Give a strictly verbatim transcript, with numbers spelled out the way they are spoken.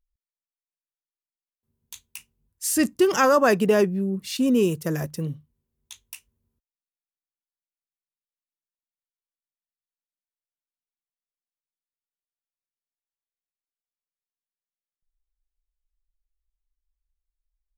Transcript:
Sittin a raba gida biyu shi ne talatin.